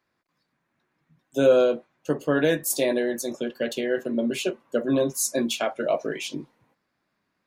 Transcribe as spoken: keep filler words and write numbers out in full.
The purported standards include criteria for membership, governance, and chapter operation.